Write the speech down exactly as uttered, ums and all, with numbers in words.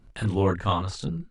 And Lord Coniston?